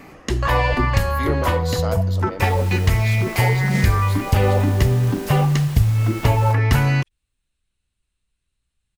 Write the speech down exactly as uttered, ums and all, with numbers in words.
Fear Metal sat as a member of the